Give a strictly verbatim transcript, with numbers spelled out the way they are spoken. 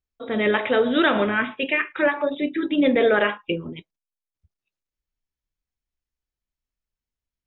nella clausura monastica con la consuetudine dell'orazione.